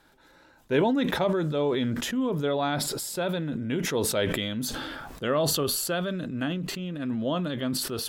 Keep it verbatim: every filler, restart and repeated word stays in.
They've only covered, though, in two of their last seven neutral site games. They're also seven, nineteen, and one against the